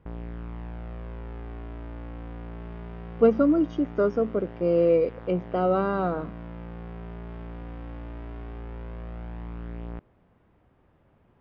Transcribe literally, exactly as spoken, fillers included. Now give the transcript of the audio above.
Pues fue muy chistoso porque estaba,